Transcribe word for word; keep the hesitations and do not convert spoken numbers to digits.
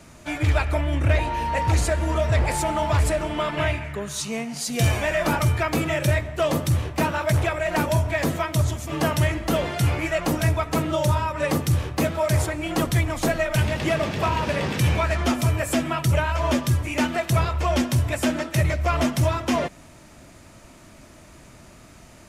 Y viva como un rey, estoy seguro de que eso no va a ser un mamá y conciencia. Me elevaron, camine recto, cada vez que abre la boca es fango su fundamento. Y de tu lengua cuando hable, que por eso hay niños que hoy no celebran el día de los padres. ¿Cuál es tu afán de ser más bravo? Tírate papo, que cementerio es para los guapos.